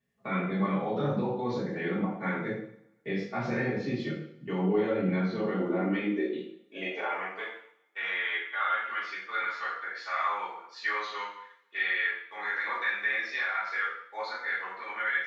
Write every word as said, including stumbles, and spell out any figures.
Bastante. Bueno, otras dos cosas que te ayudan bastante es hacer ejercicio. Yo voy al gimnasio regularmente y literalmente eh, cada vez que me siento demasiado estresado o ansioso, eh, como que tengo tendencia a hacer cosas que de pronto no me benefician